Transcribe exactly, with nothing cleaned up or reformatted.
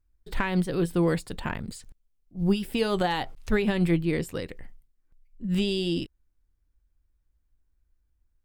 times it was the worst of times. We feel that three hundred years later. The